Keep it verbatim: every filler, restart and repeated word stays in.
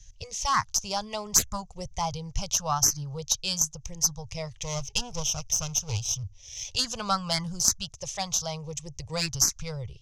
In fact, the unknown spoke with that impetuosity which is the principal character of English accentuation, even among men who speak the French language with the greatest purity.